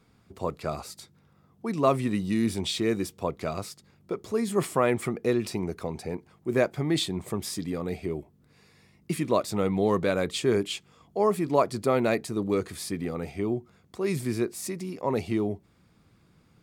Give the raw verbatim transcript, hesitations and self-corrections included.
podcast. We'd love you to use and share this podcast, but please refrain from editing the content without permission from City on a Hill. If you'd like to know more about our church, or if you'd like to donate to the work of City on a Hill, please visit city on a hill